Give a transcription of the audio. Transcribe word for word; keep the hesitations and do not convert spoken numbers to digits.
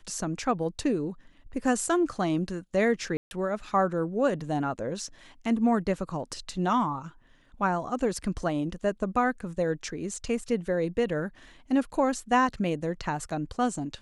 some trouble, too, because some claimed that their trees were of harder wood than others and more difficult to gnaw, while others complained that the bark of their trees tasted very bitter, and of course that made their task unpleasant.